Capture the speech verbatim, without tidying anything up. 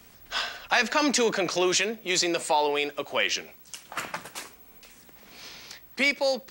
I have come to a conclusion using the following equation. People